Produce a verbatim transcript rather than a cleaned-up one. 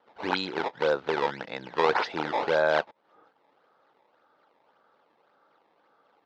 He is the villain in this. He's uh,